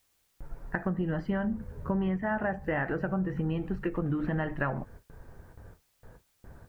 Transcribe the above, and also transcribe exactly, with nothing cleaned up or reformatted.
A continuación, comienza a rastrear los acontecimientos que conducen al trauma.